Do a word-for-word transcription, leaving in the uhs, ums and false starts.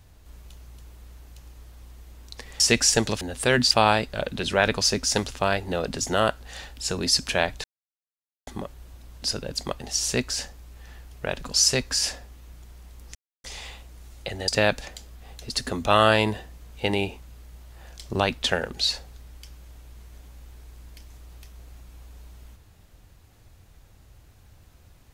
six simplify in the third phi. Uh, does radical six simplify? No, it does not. So we subtract. So that's minus six, radical six. And the step is to combine any like terms.